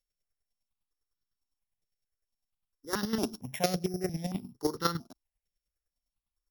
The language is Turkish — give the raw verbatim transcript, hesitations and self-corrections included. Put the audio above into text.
Yani uçağa bindim mi buradan